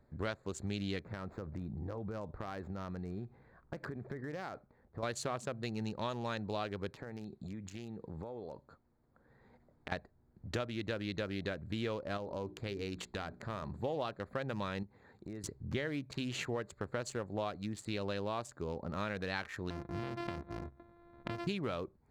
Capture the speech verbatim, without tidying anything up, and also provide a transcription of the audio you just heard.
breathless media accounts of the Nobel Prize nominee, I couldn't figure it out till I saw something in the online blog of attorney Eugene Volokh at w w w dot volokh dot com. Volokh, a friend of mine, is Gary T. Schwartz Professor of Law at U C L A Law School, an honor that actually he wrote,